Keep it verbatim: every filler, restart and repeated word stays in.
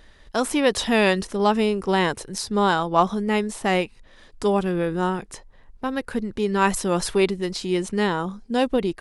Elsie returned the loving glance and smile, while her namesake daughter remarked, "Mamma couldn't be nicer or sweeter than she is now. Nobody